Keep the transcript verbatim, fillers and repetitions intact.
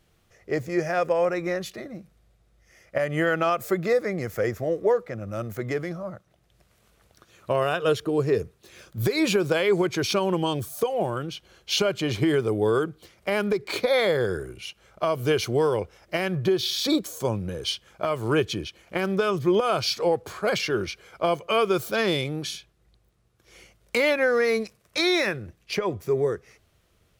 if you have aught against any. And you're not forgiving, your faith won't work in an unforgiving heart. All right, let's go ahead. These are they which are sown among thorns, such as hear the word, and the cares of this world, and deceitfulness of riches, and the lust or pressures of other things, entering in, choke the word,